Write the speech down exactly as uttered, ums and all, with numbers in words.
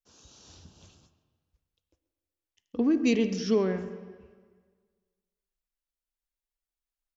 выбери джоя